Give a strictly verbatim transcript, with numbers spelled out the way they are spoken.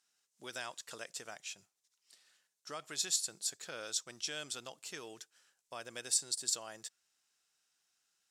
without collective action. Drug resistance occurs when germs are not killed by the medicines designed